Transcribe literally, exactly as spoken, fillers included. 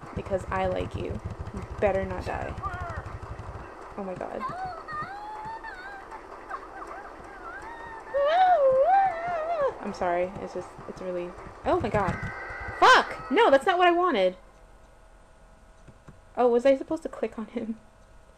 Because I like you. You better not die. Oh my god. I'm sorry. It's just, it's really... Oh my god. Fuck! No, that's not what I wanted. Oh, was I supposed to click on him?